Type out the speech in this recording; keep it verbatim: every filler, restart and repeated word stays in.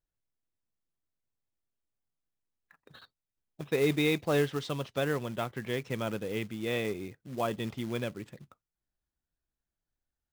If the A B A players were so much better when Doctor J came out of the A B A, why didn't he win everything?